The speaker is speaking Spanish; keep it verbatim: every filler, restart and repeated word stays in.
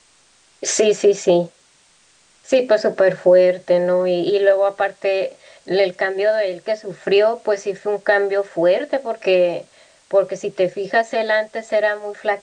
Sí, sí, sí. Sí, pues súper fuerte, ¿no? Y, y luego aparte el cambio de él que sufrió, pues sí fue un cambio fuerte porque, porque si te fijas, él antes era muy flaco